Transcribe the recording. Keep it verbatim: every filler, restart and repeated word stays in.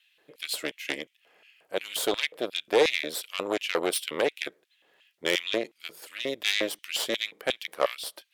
this retreat, and who selected the days on which I was to make it, namely the three days preceding Pentecost,